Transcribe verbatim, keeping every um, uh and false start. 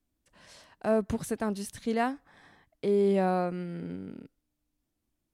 euh, pour cette industrie-là. Et, euh,